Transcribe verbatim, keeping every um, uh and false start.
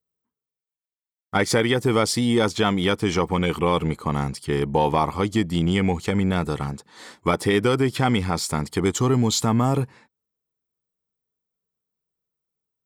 اکثریت وسیعی از جمعیت ژاپن اقرار می‌کنند که باورهای دینی محکمی ندارند و تعداد کمی هستند که به طور مستمر